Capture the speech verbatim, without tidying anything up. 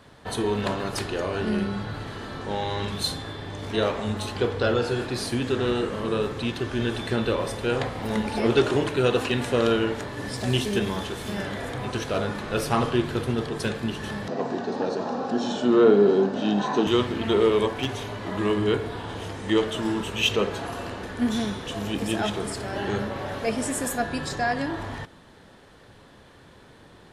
zu neunundneunzig Jahre. Mhm. Und ja, und ich glaube teilweise die Süd oder, oder die Tribüne, die gehört der Austria. Und, okay. Aber der Grund gehört auf jeden Fall nicht den Mannschaften. Ja. Und das Stadion, das Hanapi gehört hundert Prozent nicht. Das ist äh, die Stadion in äh, Rapid, glaube ich, gehört zu, zu die Stadt. Mhm. Zu die Stadt. Ja. Welches ist das Rapid-Stadion?